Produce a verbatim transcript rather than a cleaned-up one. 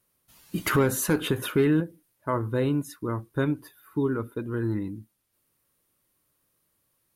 It was such a thrill, her veins were pumped full of adrenaline.